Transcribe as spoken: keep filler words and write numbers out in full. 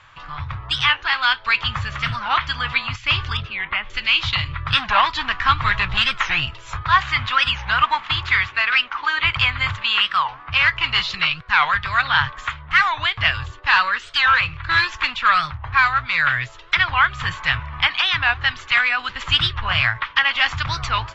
The anti-lock braking system will help deliver you safely to your destination. Indulge in the comfort of heated seats. Plus, enjoy these notable features that are included in this vehicle. Air conditioning, power door locks, power windows, power steering, cruise control, power mirrors, an alarm system, an A M F M stereo with a C D player, an adjustable tilt